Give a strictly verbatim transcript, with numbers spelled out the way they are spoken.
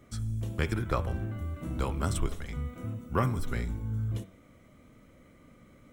Make it a double. Don't mess with me. Run with me.